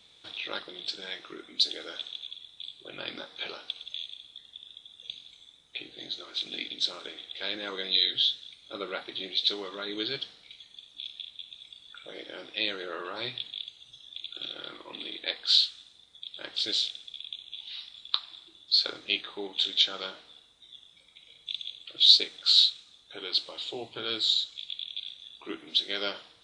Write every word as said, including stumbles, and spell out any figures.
Drag them into there, group them together. We'll name that pillar. Keep things nice and neat and tidy. Okay, now we're going to use another rapid units tool, Array Wizard. Create an area array um, on the X axis. Set them equal to each other of six pillars by four pillars. Group them together.